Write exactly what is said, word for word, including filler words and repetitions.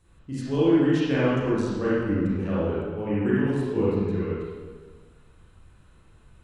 He slowly reached down towards his right boot and held it, while he wriggled his foot into it.